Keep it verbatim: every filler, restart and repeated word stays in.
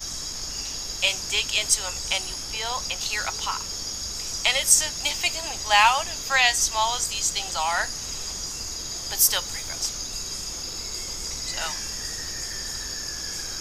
and dig into them, and you feel and hear a pop. And it's significantly loud for as small as these things are, but still pretty gross. So,